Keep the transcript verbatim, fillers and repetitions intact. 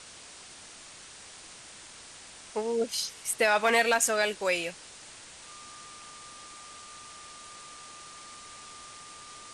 Uy, te va a poner la soga al cuello.